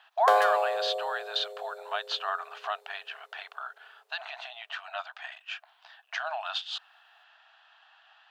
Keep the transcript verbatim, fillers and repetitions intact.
Ordinarily, a story this important might start on the front page of a paper, then continue to another page. Journalists